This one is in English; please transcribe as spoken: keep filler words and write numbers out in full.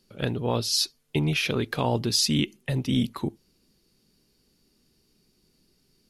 and was initially called the C and E Coupe.